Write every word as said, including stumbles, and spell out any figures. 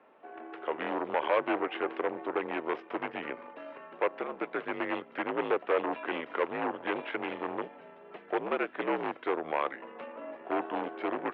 കവിയൂർ മഹാദേവ ക്ഷേത്രം തുടങ്ങിയവ സ്ഥിതി ചെയ്യുന്നു. പത്തനംതിട്ട ജില്ലയിൽ തിരുവല്ല താലൂക്കിൽ കവിയൂർ ജംഗ്ഷനിൽ നിന്നും ഒന്നര കിലോമീറ്റർ മാറി കോട്ടൂർ ചെറുകുഴി